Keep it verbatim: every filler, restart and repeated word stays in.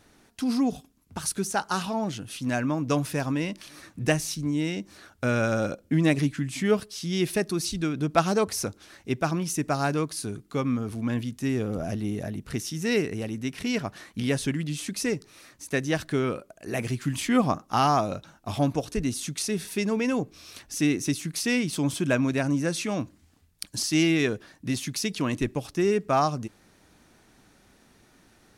toujours parce que ça arrange finalement d'enfermer, d'assigner euh, une agriculture qui est faite aussi de, de paradoxes. Et parmi ces paradoxes, comme vous m'invitez à les, à les préciser et à les décrire, il y a celui du succès. C'est-à-dire que l'agriculture a remporté des succès phénoménaux. Ces, ces succès, ils sont ceux de la modernisation. C'est des succès qui ont été portés par des